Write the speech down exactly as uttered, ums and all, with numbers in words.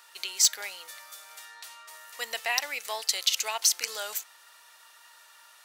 L E D screen. When the battery voltage drops below